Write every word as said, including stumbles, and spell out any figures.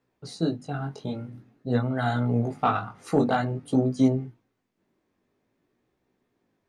是家庭仍然无法负担租金